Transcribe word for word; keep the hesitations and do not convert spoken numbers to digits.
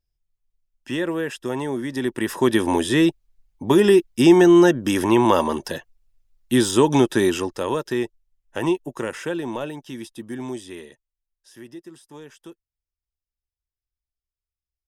Первое, что они увидели при входе в музей, были именно бивни мамонта. Изогнутые и желтоватые, они украшали маленький вестибюль музея, свидетельствуя, что